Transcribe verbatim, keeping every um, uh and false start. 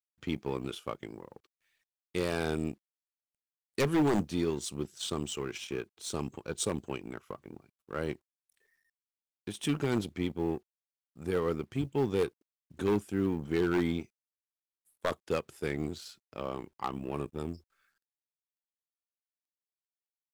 people in this fucking world. And everyone deals with some sort of shit some at some point in their fucking life, right? There's two kinds of people. There are the people that go through very fucked up things. Um, I'm one of them.